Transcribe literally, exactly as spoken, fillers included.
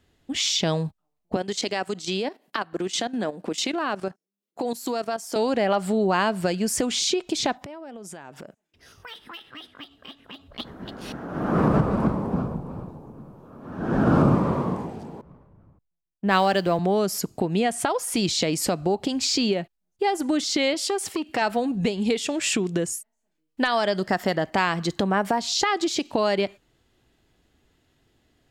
no chão. Quando chegava o dia, a bruxa não cochilava. Com sua vassoura, ela voava e o seu chique chapéu ela usava. Na hora do almoço, comia salsicha e sua boca enchia, e as bochechas ficavam bem rechonchudas. Na hora do café da tarde, tomava chá de chicória